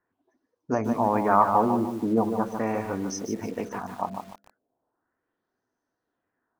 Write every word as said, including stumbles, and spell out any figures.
另外也可以使用一些去死皮的產品